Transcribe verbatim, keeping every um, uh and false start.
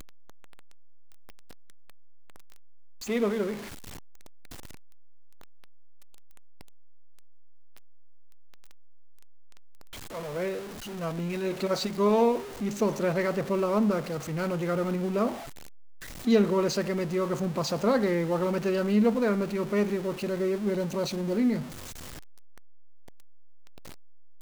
Sí, lo vi, lo vi. Vamos a ver, también en el clásico hizo tres regates por la banda que al final no llegaron a ningún lado. Y el gol ese que metió, que fue un pase atrás, que igual que lo metió a mí, lo podía haber metido Pedri o cualquiera que hubiera entrado a segunda línea.